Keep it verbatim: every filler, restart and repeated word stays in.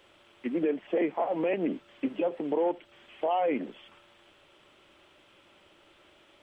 He didn't say how many. He just brought files.